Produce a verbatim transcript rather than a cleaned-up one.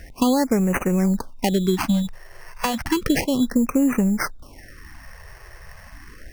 However, Mister Link, added Lucian, I have come to certain conclusions.